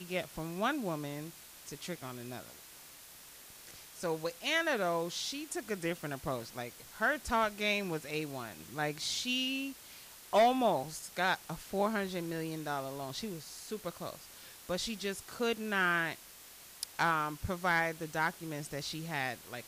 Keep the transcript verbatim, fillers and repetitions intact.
get from one woman to trick on another. So with Anna, though, she took a different approach. Like, her talk game was A one. Like, she almost got a four hundred million dollars loan. She was super close. But she just could not um, provide the documents that she had, like,